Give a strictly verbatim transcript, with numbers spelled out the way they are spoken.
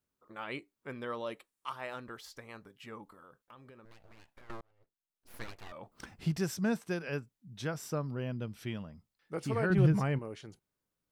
Knight, and they're like, I understand the Joker. I'm gonna Fato. He dismissed it as just some random feeling. That's he what I do with his... my emotions.